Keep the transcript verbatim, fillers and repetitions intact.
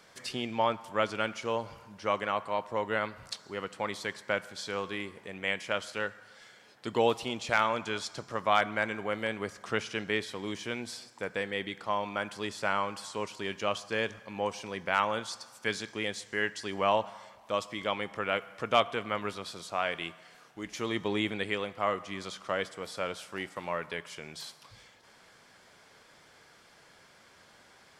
fifteen month residential drug and alcohol program. We have a twenty-six bed facility in Manchester. The goal of Teen Challenge is to provide men and women with Christian-based solutions that they may become mentally sound, socially adjusted, emotionally balanced, physically and spiritually well, thus becoming product productive members of society. We truly believe in the healing power of Jesus Christ who has set us free from our addictions.